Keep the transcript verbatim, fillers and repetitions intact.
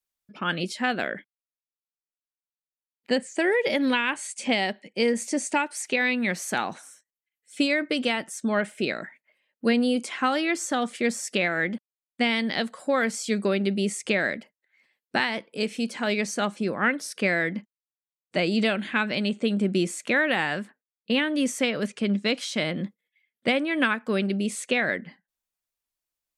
upon each other. The third and last tip is to stop scaring yourself. Fear begets more fear. When you tell yourself you're scared, then of course you're going to be scared. But if you tell yourself you aren't scared, that you don't have anything to be scared of, and you say it with conviction, then you're not going to be scared.